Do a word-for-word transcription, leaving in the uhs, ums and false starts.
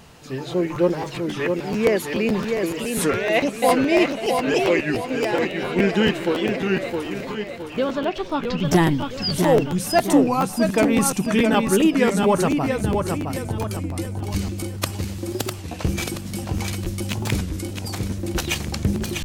See, so you don't have to. You don't yes, clean. Yes, clean. Yes. For me, for me, for you, yeah. for you. We'll do it for you. We'll do it for you. Do it for you. There was a lot of work to be done. So we set to work with Caris to clean up Lydia's water park.